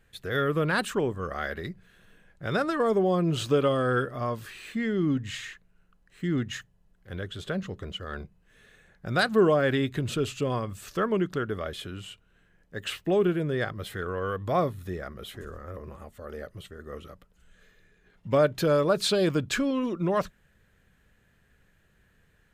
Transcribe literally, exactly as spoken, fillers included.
They're the natural variety. And then there are the ones that are of huge, huge and existential concern. And that variety consists of thermonuclear devices exploded in the atmosphere or above the atmosphere. I don't know how far the atmosphere goes up. But uh, let's say the two North